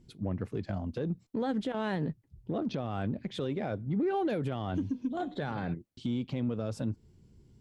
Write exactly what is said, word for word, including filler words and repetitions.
wonderfully talented. Love John. Love John. Actually, yeah, we all know John. Love John. He came with us and